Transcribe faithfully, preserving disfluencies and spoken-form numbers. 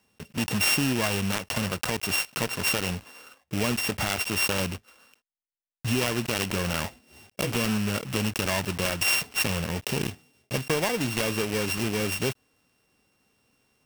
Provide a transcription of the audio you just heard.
you can see why in that kind of a culture, cultural setting, once the pastor said, yeah, we got to go now, and then, uh, then you get all the dads saying, okay. And for a lot of these guys, it was, it was this.